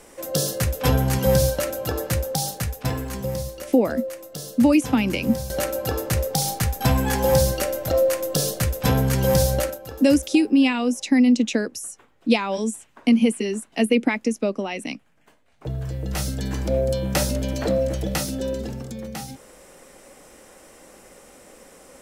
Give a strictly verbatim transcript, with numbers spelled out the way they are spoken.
four. Voice finding. Those cute meows turn into chirps, yowls, and hisses as they practice vocalizing.